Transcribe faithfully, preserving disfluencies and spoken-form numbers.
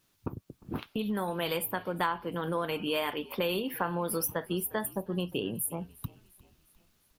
Il nome le è stato dato in onore di Henry Clay, famoso statista statunitense.